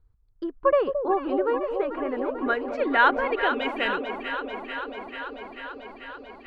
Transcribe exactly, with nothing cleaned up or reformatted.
ఇప్పుడే ఓ విలువైన సేకరణను మంచి లాభానికి అమ్మేశాను.